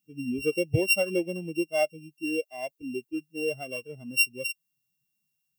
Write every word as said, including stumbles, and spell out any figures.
Use होता है। बहुत सारे लोगों ने मुझे कहा था कि आप लिक्विड हाइलाइटर हमें सजेस्ट